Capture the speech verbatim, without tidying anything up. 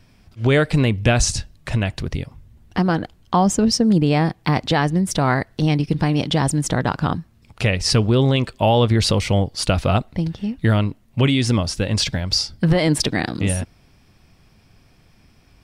Where can they best connect with you? I'm on all social media at Jasmine Star, and you can find me at jasmine star dot com. Okay, so we'll link all of your social stuff up. Thank you. You're on, what do you use the most? The Instagrams? The Instagrams. Yeah.